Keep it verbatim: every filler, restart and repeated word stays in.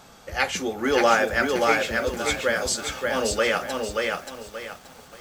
actual real live application of this craft on a layout on a layout on a layout.